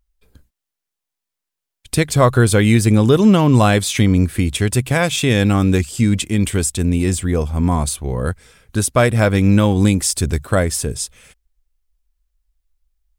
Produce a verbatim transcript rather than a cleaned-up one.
TikTokers are using a little-known live streaming feature to cash in on the huge interest in the Israel-Hamas war, despite having no links to the crisis.